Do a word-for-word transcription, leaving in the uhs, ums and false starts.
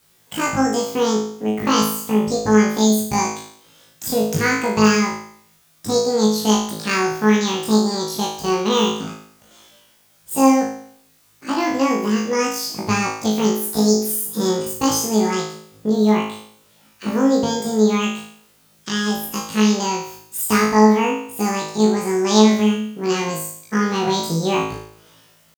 couple different requests from people on Facebook to talk about taking a trip to California or taking a trip to America. So, I don't know that much about different states, and especially like New York. I've only been to New York as a kind of stopover, so like it was a layover when I was on my way to Europe.